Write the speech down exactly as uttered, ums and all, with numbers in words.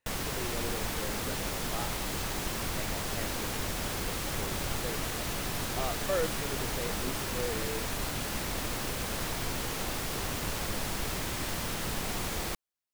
Uh, first, we need to say Lucifer is